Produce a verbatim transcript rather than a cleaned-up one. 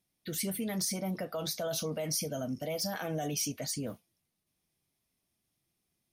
Dotació financera en què consta la solvència de l'empresa en la licitació.